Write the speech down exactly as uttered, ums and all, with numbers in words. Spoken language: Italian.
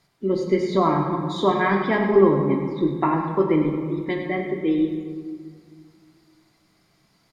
Lo stesso anno suona anche a Bologna sul palco dell'Independent Days.